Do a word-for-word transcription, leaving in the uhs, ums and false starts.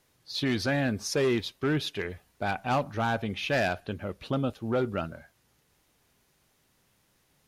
Suzanne saves Brewster by outdriving Shaft in her Plymouth Roadrunner.